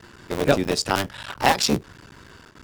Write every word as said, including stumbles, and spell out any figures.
able to yep. do this time. I actually